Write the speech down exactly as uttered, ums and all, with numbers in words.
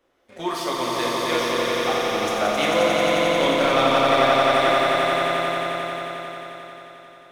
Curso contencioso administrativo contra la